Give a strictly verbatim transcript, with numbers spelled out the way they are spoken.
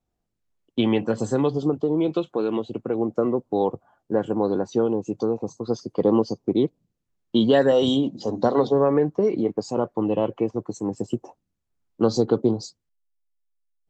Y mientras hacemos los mantenimientos, podemos ir preguntando por las remodelaciones y todas las cosas que queremos adquirir. Y ya de ahí sentarnos nuevamente y empezar a ponderar qué es lo que se necesita. No sé qué opinas.